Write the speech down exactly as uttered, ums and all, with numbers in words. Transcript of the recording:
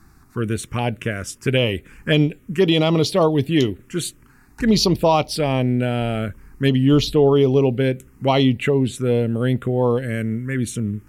for this podcast today. And Gideon, I'm going to start with you. Just give me some thoughts on uh, maybe your story a little bit, why you chose the Marine Corps, and maybe some